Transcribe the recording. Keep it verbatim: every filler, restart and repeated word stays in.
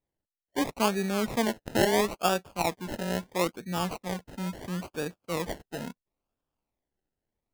This coordination of players are traditional for the national team since their first form.